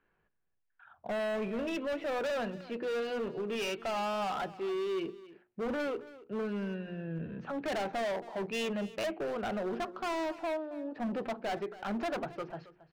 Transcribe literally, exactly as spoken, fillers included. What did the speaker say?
어, 유니버셜은 지금 우리 애가 아직 모르는 상태라서 거기는 빼고 나는 오사카 성 정도밖에 아직 안 찾아봤어, 사실.